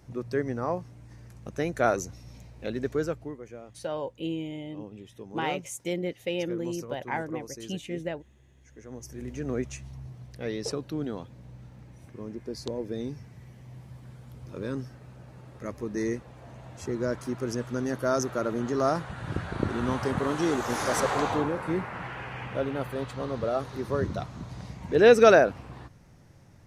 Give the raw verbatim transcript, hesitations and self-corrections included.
do terminal até em casa. É ali depois da curva já. So in my extended family, but I remember teachers that... Acho que eu já mostrei ele de noite. Aí esse é o túnel, ó. Por onde o pessoal vem, tá vendo? Pra poder chegar aqui, por exemplo, na minha casa, o cara vem de lá, ele não tem por onde ir, ele tem que passar pelo túnel aqui, ali na frente, manobrar e voltar. Beleza, galera?